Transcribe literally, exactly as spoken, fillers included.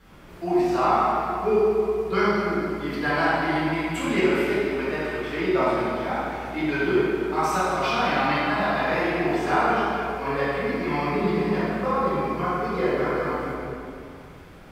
Au bizarre, pour d'un coup, évidemment, éliminer tous les reflets qui pourraient être créés dans un cadre, et de deux, en s'approchant et en maintenant l'appareil au visage, on l'appuie et on élimine la plupart des mouvements également.